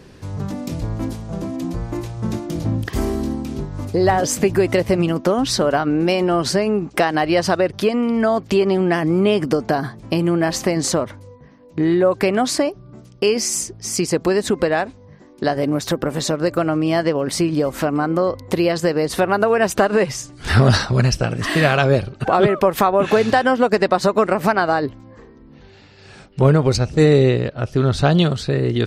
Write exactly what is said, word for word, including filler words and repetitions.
Las cinco y trece minutos, hora menos en Canarias. A ver, ¿quién no tiene una anécdota en un ascensor? Lo que no sé es si se puede superar la de nuestro profesor de economía de bolsillo, Fernando Trías de Bes. Fernando, buenas tardes. Hola, buenas tardes. Mira, a ver. A ver, por favor, cuéntanos lo que te pasó con Rafa Nadal. Bueno, pues hace, hace unos años eh, yo